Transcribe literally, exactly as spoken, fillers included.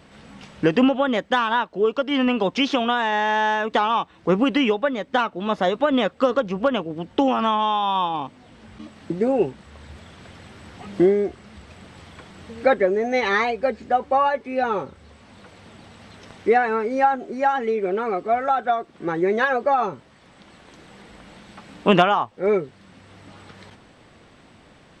Lấy tôi một bao nhiêu ta là cuối có đi nên có chỉ xong nó chả nó cuối buổi tôi yếu bao nhiêu ta cũng mà xài bao nhiêu cơ có chụp bao nhiêu cũng tua nó đúng ừ có chuyện mấy mấy ai có đâu có chưa giờ giờ giờ đi rồi nó có lo cho mà giờ nhá nó có ôi đó là ừ